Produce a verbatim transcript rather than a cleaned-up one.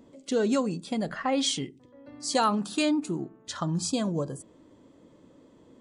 这又一天的开始，向天主呈现我的